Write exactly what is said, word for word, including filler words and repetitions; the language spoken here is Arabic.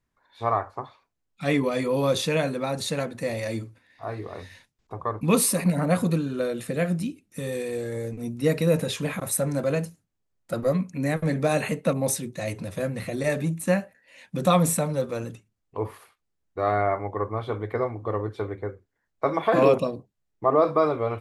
شرعك صح؟ ايوه ايوه، هو الشارع اللي بعد الشارع بتاعي، ايوه. ايوه ايوه، افتكرت. بص، احنا هناخد ال- الفراخ دي، اه نديها كده تشويحة في سمنة بلدي. تمام، نعمل بقى الحتة المصري بتاعتنا، فاهم؟ نخليها بيتزا بطعم السمنة البلدي. اوف، ده ما جربناش قبل كده وما جربتش قبل كده. طب ما اه حلو. طبعا. مع الوقت بقى نبقى